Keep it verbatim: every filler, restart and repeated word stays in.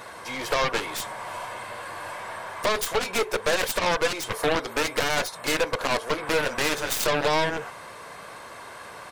used R Vs. Folks, we get the best R Vs before the big guys get them because we've been in business so long.